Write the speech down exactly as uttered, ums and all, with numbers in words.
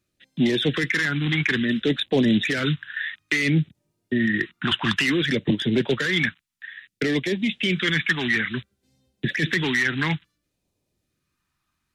y eso fue creando un incremento exponencial en eh, los cultivos y la producción de cocaína. Pero lo que es distinto en este gobierno es que este gobierno